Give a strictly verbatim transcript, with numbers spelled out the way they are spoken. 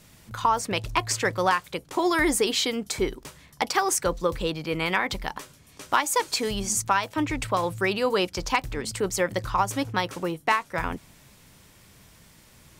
Cosmic Extragalactic Polarization two, a telescope located in Antarctica. BICEP two uses five hundred twelve radio wave detectors to observe the cosmic microwave background